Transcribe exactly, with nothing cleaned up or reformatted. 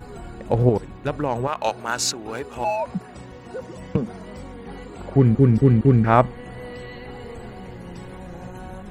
โอ้โหรับรองว่าออกมาสวยพอคุณคุณคุณคุณครับ